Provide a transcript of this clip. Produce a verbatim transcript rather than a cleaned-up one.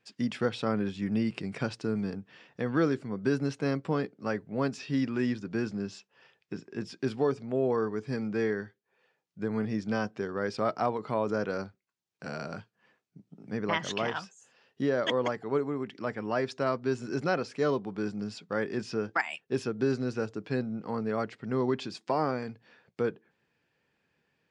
Each restaurant is unique and custom, and and really from a business standpoint, like once he leaves the business, it's it's, it's worth more with him there than when he's not there, right? So I, I would call that a uh, maybe like Cash a life, cows. yeah, or like a, what what would like a lifestyle business. It's not a scalable business, right? It's a right. It's a business that's dependent on the entrepreneur, which is fine, but